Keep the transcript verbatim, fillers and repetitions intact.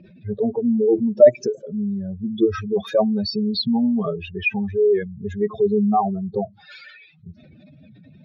Donc on me recontacte, mais vu que je dois refaire mon assainissement, je vais changer, je vais creuser une mare en même temps.